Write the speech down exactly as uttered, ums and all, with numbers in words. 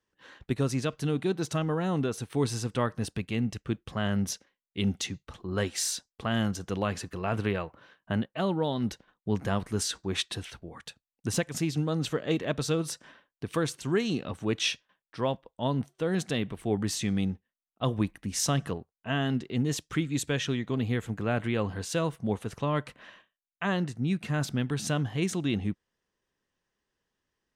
Because he's up to no good this time around as the forces of darkness begin to put plans into place. Plans that the likes of Galadriel and Elrond will doubtless wish to thwart. The second season runs for eight episodes, the first three of which drop on Thursday before resuming a weekly cycle. And in this preview special, you're going to hear from Galadriel herself, Morfydd Clark, and new cast member Sam Hazeldine, who